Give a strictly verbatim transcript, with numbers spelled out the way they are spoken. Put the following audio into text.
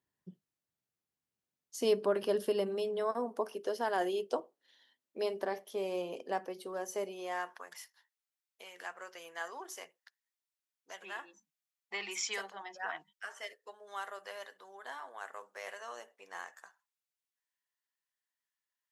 Sí, porque el filet mignon es un poquito saladito, mientras que la pechuga sería, pues, eh, la proteína dulce, ¿verdad? Sí, Se delicioso me podría suena. hacer como un arroz de verdura, un arroz verde o de espinaca.